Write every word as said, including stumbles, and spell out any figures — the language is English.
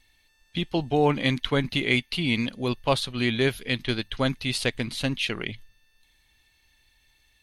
People born in twenty eighteen will possibly live into the twenty-second century.